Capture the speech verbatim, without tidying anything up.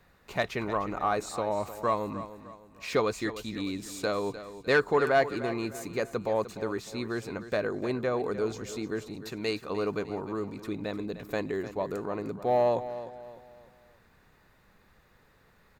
catch and run I saw from show us your T Ds. So their quarterback either needs to get the ball to the receivers in a better window, or those receivers need to make a little bit more room between them and the defenders while they're running the ball.